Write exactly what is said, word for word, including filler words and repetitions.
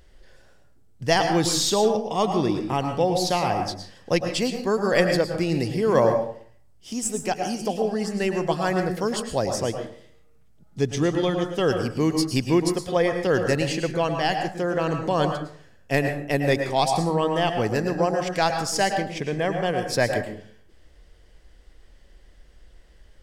that was so ugly on both sides. Like, Jake Berger ends up being the hero. He's the guy. He's the whole reason they were behind in the first place. Like, the dribbler to third. He boots He boots the play at third. Then he should have gone back to third on a bunt, and, and they cost him a run that way. Then the runners got to second. Should have never been at second.